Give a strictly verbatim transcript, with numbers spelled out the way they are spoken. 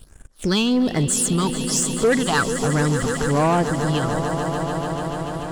Flame and smoke spurted out around the broad wheel.